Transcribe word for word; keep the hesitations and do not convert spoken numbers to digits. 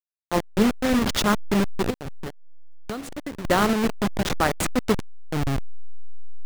Eine scharfe Note. Sonst wird die Dame nicht noch verschweißt.